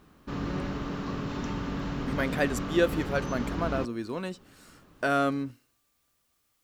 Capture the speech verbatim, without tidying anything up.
Ich meine, kaltes Bier, viel falsch machen kann man da sowieso nicht. Ähm...